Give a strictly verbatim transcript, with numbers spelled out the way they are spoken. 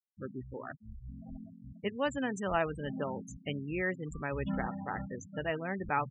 for before. It wasn't until I was an adult and years into my witchcraft practice that I learned about